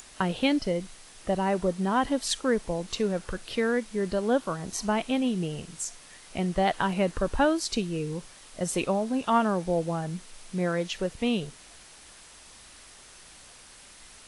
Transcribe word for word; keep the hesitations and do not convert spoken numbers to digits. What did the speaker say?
I hinted that I would not have scrupled to have procured your deliverance by any means, and that I had proposed to you, as the only honorable one, marriage with me.